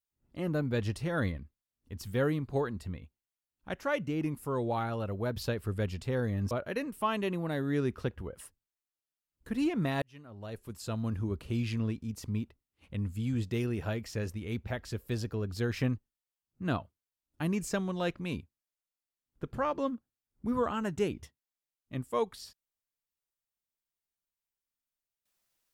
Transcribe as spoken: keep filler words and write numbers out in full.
And I'm vegetarian. It's very important to me. I tried dating for a while at a website for vegetarians, but I didn't find anyone I really clicked with. Could he imagine a life with someone who occasionally eats meat and views daily hikes as the apex of physical exertion? No. I need someone like me. The problem? We were on a date. And folks,